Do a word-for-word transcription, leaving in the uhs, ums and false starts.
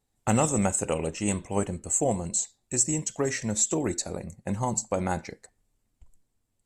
Another methodology employed in performance is the integration of storytelling enhanced by magic.